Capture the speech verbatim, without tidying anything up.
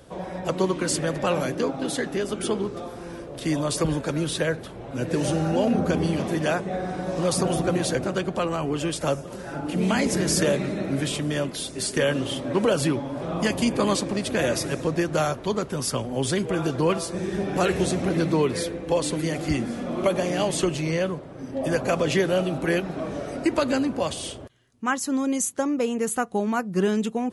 a todo o crescimento do Paraná. Então eu tenho certeza absoluta que nós estamos no caminho certo, né? Temos um longo caminho a trilhar e nós estamos no caminho certo. Tanto é que o Paraná hoje é o estado que mais recebe investimentos externos do Brasil. E aqui, então, a nossa política é essa, é poder dar toda a atenção aos empreendedores, para que os empreendedores possam vir aqui para ganhar o seu dinheiro, ele acaba gerando emprego e pagando impostos. Márcio Nunes também destacou uma grande conquista.